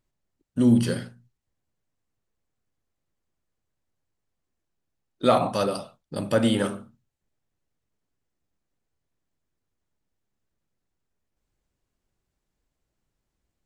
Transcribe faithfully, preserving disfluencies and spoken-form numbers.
luce, lampada, lampadina,